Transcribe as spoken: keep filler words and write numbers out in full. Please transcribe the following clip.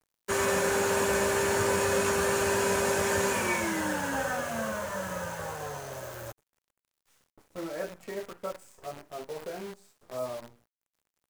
So I'm going to add the chamfer cuts on, on both ends. Um,